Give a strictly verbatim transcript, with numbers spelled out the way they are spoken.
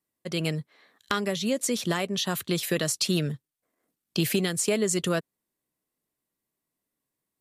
Dingen engagiert sich leidenschaftlich für das Team. Die finanzielle Situation